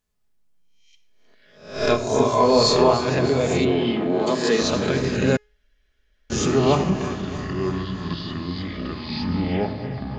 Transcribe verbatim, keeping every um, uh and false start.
خلاص هو عامة بيبقى فيه ضغط سبتايتل كده.